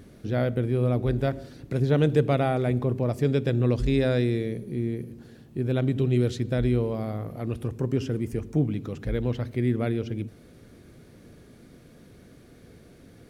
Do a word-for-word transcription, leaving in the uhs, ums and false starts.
Ya he perdido la cuenta, precisamente para la incorporación de tecnología y, y, y del ámbito universitario a, a nuestros propios servicios públicos. Queremos adquirir varios equipos.